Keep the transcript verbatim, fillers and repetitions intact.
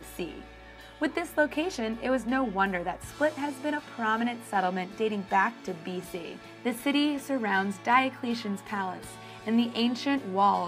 Sea. With this location, it was no wonder that Split has been a prominent settlement dating back to B C. The city surrounds Diocletian's palace, and the ancient walls